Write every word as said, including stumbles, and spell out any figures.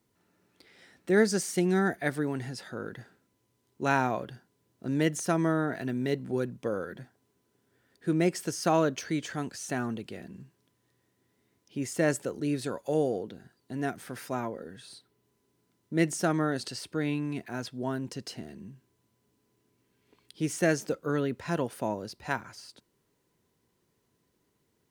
There is a singer everyone has heard, loud, a midsummer and a midwood bird, who makes the solid tree trunks sound again. He says that leaves are old, and that for flowers, midsummer is to spring as one to ten. He says the early petal fall is past.